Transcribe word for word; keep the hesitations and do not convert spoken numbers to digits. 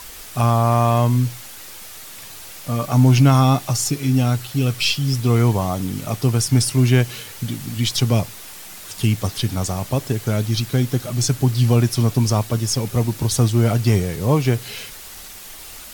a, a možná asi i nějaký lepší zdrojování. A to ve smyslu, že když třeba chtějí patřit na západ, jak rádi říkají, tak aby se podívali, co na tom západě se opravdu prosazuje a děje, jo? Že